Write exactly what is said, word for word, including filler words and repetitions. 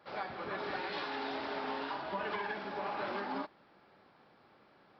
Back with this guy.